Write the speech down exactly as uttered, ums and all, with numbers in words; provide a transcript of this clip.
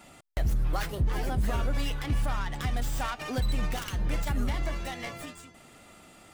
I love robbery and fraud. I'm a shoplifting god. Bitch, I'm never gonna teach you.